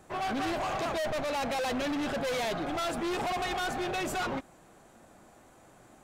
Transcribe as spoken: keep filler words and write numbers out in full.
ñu ngi xëppee Pokola Galaaj noonu la ñuy xëppee yaay ji. image bi xoolal ma image bi ndeysaan.